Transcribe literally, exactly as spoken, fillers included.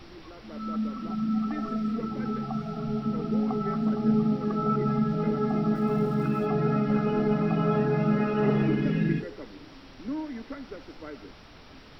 Blah, blah, blah, blah. This is your budget. The whole year budget. No, you can't justify this.